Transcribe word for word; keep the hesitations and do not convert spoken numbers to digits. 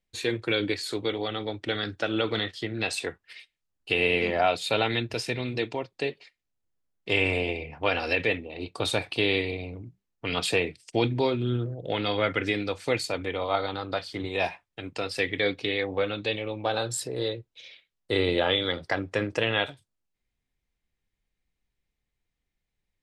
Creo que es súper bueno complementarlo con el gimnasio, que Sí, al solamente hacer un deporte, eh, bueno, depende, hay cosas que, no sé, fútbol uno va perdiendo fuerza, pero va ganando agilidad, entonces creo que es bueno tener un balance. Eh, a mí me encanta entrenar.